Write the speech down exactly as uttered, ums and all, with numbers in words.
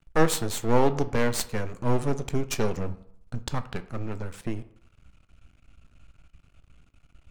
Ursus rolled the bearskin over the two children and tucked it under their feet.